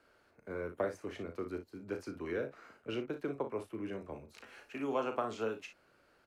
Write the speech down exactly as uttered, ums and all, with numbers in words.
państwo się na to decyduje, żeby tym po prostu ludziom pomóc. Czyli uważa pan, że